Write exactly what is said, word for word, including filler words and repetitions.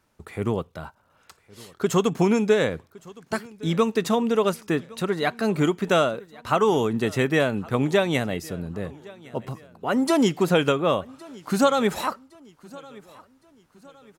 괴로웠다. 그 저도 보는데 딱 이병 때 처음 들어갔을 때 저를 약간 괴롭히다 바로 이제 제대한 병장이 하나 있었는데 어, 완전히 잊고 살다가 그 사람이 확